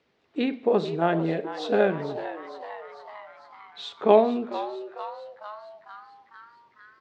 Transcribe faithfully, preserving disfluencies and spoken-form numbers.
i poznanie celu. Skąd